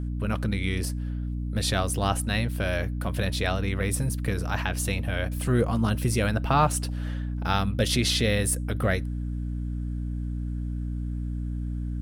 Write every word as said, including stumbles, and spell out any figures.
we're not going to use Michelle's last name for confidentiality reasons because I have seen her through online physio in the past, um, but she shares a great